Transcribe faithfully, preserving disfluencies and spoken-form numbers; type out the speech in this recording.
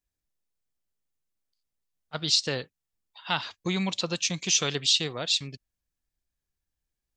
Abi işte ha bu yumurtada çünkü şöyle bir şey var. Şimdi